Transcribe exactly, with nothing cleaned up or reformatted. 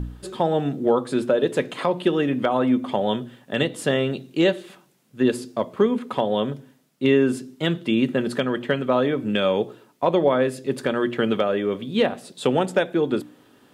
This column works is that it's a calculated value column, and it's saying if this approved column is empty, then it's going to return the value of no. Otherwise, it's going to return the value of yes. So once that field is